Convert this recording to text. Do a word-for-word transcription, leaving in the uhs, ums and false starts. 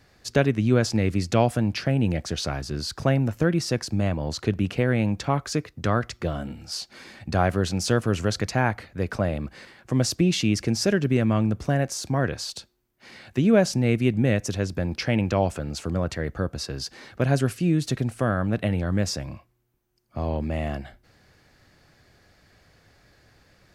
studied the U S Navy's dolphin training exercises claim the thirty-six mammals could be carrying toxic dart guns. Divers and surfers risk attack, they claim, from a species considered to be among the planet's smartest. The U S Navy admits it has been training dolphins for military purposes, but has refused to confirm that any are missing. Oh man.